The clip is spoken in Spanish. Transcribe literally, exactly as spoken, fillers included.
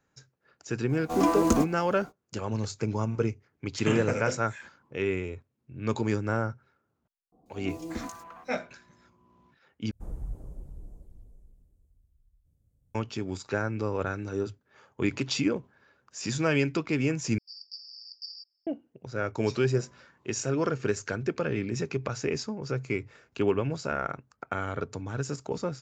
Se termina el culto, una hora, ya vámonos, tengo hambre, me quiero ir a la casa, eh, no he comido nada. Oye. Y noche buscando, adorando a Dios. Oye, qué chido. Si es un aviento, qué bien. Si O sea, como tú decías, es algo refrescante para la iglesia que pase eso. O sea, que, que volvamos a, a retomar esas cosas.